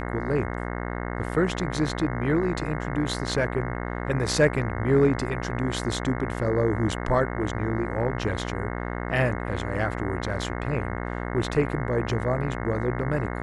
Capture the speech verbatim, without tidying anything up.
equal length. The first existed merely to introduce the second, and the second merely to introduce the stupid fellow whose part was nearly all gesture, and, as I afterwards ascertained, was taken by Giovanni's brother Domenico.